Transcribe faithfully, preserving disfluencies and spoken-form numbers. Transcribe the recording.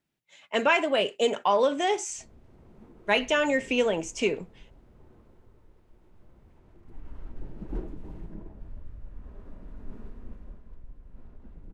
And by the way, in all of this, write down your feelings too.